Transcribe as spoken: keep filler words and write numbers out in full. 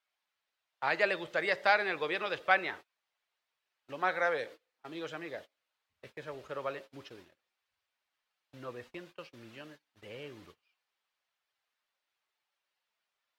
A ella le gustaría estar en el gobierno de España. Lo más grave, amigos y amigas, es que ese agujero vale mucho dinero. novecientos millones de euros.